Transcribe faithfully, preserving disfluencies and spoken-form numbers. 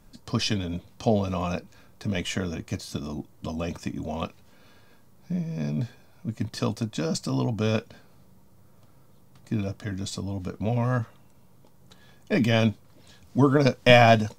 pushing and pulling on it to make sure that it gets to the, the length that you want. And we can tilt it just a little bit, get it up here just a little bit more. And again, we're going to add